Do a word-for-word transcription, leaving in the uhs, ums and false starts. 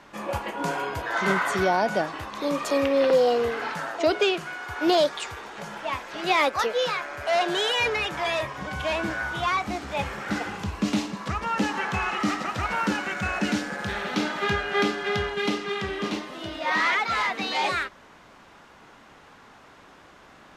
Klincijada? Klincijada. Čuti? Neću. Ja ću. E, nije nego je Klincijada tepika.